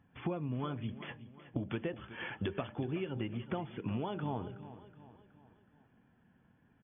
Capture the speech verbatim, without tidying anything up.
fois moins vite, ou peut-être de parcourir des distances moins grandes.